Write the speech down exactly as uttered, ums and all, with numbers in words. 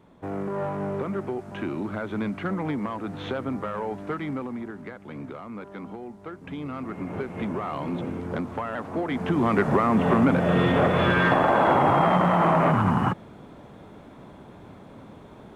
Thunderbolt two has an internally mounted seven-barrel thirty millimeter Gatling gun that can hold one thousand three hundred fifty rounds and fire four thousand two hundred rounds per minute.